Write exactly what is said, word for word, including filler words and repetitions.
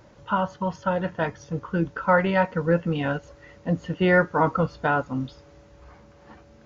Possible side effects include cardiac arrhythmias and severe bronchospasms.